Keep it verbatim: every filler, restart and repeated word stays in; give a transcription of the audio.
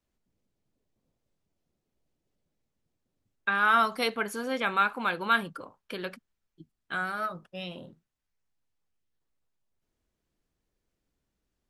Ah, ok, por eso se llama como algo mágico. ¿Qué es lo que... Ah, ok.